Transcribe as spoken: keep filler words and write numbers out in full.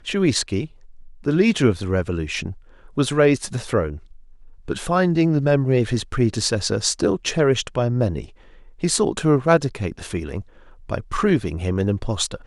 Shuisky, the leader of the revolution, was raised to the throne, but finding the memory of his predecessor still cherished by many, he sought to eradicate the feeling by proving him an impostor.